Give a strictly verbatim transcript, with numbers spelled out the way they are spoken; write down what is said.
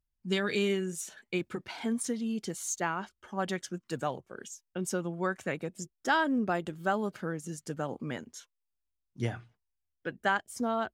there is a propensity to staff projects with developers. And so the work that gets done by developers is development. Yeah. But that's not